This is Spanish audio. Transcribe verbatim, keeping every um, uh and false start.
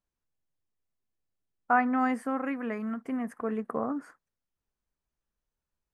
Ay, no, es horrible y no tienes cólicos.